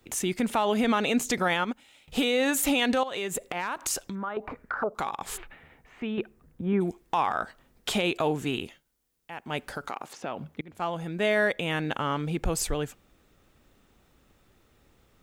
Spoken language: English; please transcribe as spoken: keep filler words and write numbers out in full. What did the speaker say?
So you can follow him on Instagram. His handle is at Mike Kurkov, C U R K O V, at Mike Kurkov. So you can follow him there, and um, he posts really